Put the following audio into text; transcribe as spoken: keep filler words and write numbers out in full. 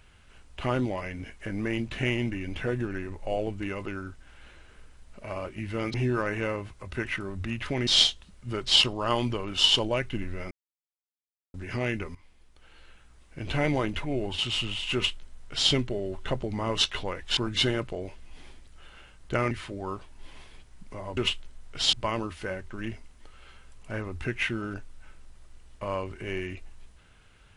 timeline and maintain the integrity of all of the other uh, events. Here I have a picture of B twenty that surround those selected events behind them. In Timeline Tools, this is just a simple couple mouse clicks. For example, down for uh, just a bomber factory, I have a picture of a